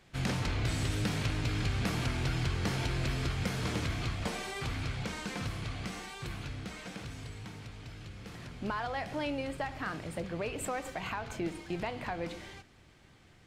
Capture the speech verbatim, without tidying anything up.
Model Airplane News dot com is a great source for how-tos, event coverage,